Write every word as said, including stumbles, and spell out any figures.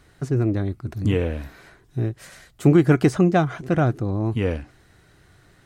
성장했거든요. 예. 예, 중국이 그렇게 성장하더라도 예.